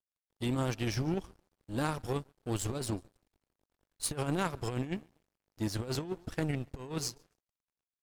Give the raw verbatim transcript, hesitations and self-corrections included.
l'image du jour, l'arbre aux oiseaux. Sur un arbre nu, des oiseaux prennent une pause